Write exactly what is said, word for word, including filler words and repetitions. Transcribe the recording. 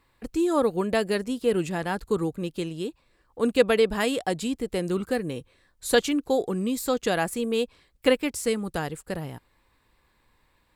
تی اور غنڈہ گردی کے رجحانات کو روکنے کے لیے ان کے بڑے بھائی اجیت تینڈولکر نے سچن کو انیس سو چوراسی میں کرکٹ سے متعارف کرایا۔